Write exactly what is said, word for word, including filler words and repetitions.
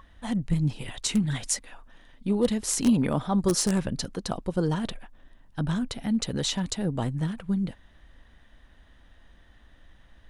Had been here two nights ago, you would have seen your humble servant at the top of a ladder, about to enter the chateau by that window.